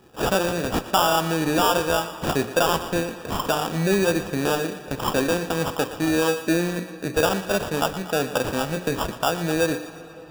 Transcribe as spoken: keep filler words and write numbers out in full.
Samulaga, Tasse, Samulaga, excelente estación, y gran personaje, el personaje principal,